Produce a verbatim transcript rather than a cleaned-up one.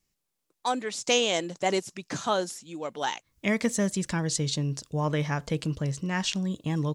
understand that it's because you are Black. Erica says these conversations, while they have taken place nationally and locally,